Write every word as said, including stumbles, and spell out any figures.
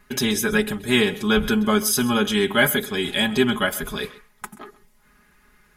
communities that they compared lived in both similar geographically and demographically.